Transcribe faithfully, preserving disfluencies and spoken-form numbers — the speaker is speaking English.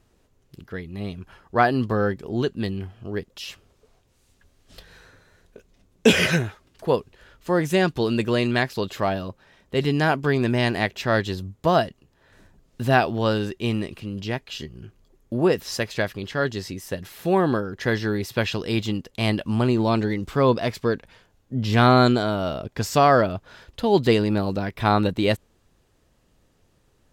Great name. Rattenberg Lippmann Rich. Quote, for example, in the Ghislaine Maxwell trial, they did not bring the Mann Act charges, but that was in conjunction with sex trafficking charges, he said. Former Treasury Special Agent and money laundering probe expert John uh, Cassara told Daily Mail dot com that the